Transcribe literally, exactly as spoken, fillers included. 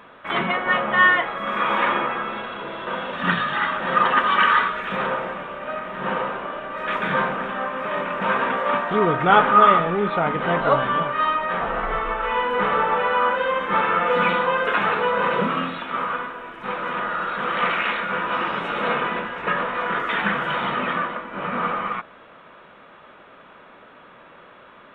Anything like that? He was not playing. He was trying to get that going. Oh.